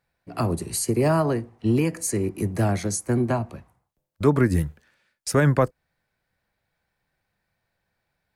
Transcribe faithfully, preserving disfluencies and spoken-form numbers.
аудиосериалы, лекции и даже стендапы. Добрый день. С вами под...